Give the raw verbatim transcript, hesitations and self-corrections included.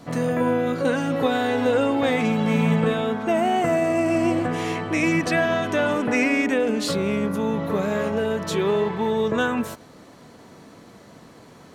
我很快乐为你流泪，你找到你的幸福快乐就不浪费。